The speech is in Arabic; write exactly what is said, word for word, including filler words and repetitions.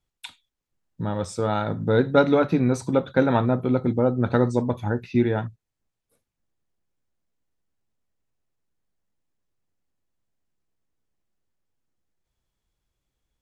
ما بس بقيت بقى دلوقتي الناس كلها بتتكلم عنها، بتقول لك البلد محتاجة تظبط في حاجات كتير يعني.